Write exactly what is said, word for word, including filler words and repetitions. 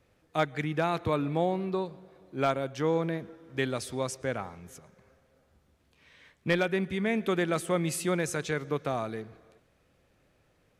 Ha gridato al mondo la ragione della sua speranza. Nell'adempimento della sua missione sacerdotale,